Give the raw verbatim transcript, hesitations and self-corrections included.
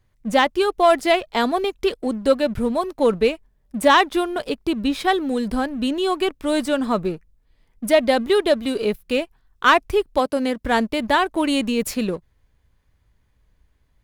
জাতীয় পর্যায়ে এমন একটি উদ্যোগে ভ্রমণ করবে, যার জন্য একটি বিশাল মূলধন বিনিয়োগের প্রয়োজন হবে, যা ডাব্লিউডাব্লিউএফকে আর্থিক পতনের প্রান্তে দাঁড় করিয়ে দিয়েছিল।